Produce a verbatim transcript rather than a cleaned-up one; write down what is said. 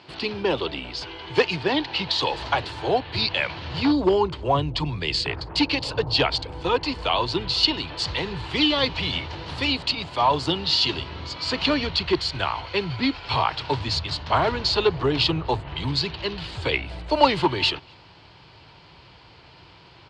melodies. The event kicks off at four p m You won't want to miss it. Tickets are just thirty thousand shillings and V I P fifty thousand shillings. Secure your tickets now and be part of this inspiring celebration of music and faith. For more information,